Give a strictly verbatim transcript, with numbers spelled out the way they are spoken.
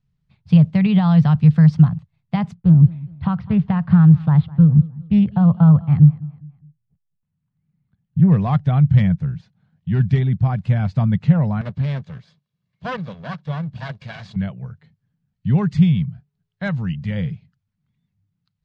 So get thirty dollars off your first month. That's Boom. Talkspace.com slash boom. B O O M. You are Locked On Panthers, your daily podcast on the Carolina Panthers. Part of the Locked On Podcast Network. Your team every day.